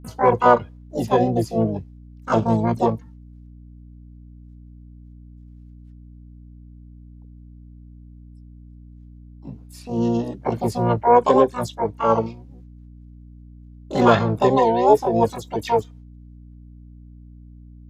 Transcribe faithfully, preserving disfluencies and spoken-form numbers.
despertar y ser invisible al mismo tiempo. Sí, porque si me puedo teletransportar y la gente me ve, sería sospechoso.